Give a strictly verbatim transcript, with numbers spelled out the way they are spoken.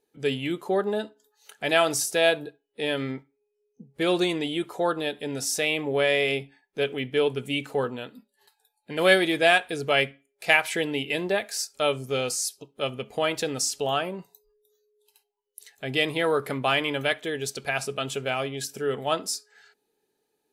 the u coordinate. I now instead am building the u coordinate in the same way that we build the v coordinate. And the way we do that is by capturing the index of the of the point in the spline. Again, here we're combining a vector just to pass a bunch of values through at once.